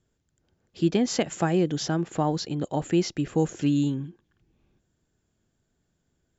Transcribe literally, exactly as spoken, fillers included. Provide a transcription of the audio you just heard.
He then set fire to some files in the office before fleeing.